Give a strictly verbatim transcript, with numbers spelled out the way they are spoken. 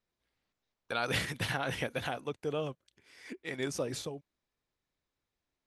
Then I then I then I looked it up, and it's like so